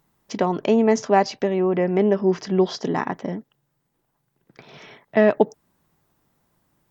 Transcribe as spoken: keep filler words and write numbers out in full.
je dan in je menstruatieperiode minder hoeft los te laten. Uh, op